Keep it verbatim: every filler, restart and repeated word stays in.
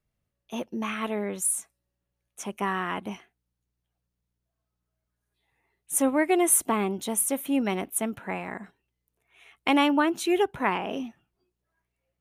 It matters to God. So we're going to spend just a few minutes in prayer. And I want you to pray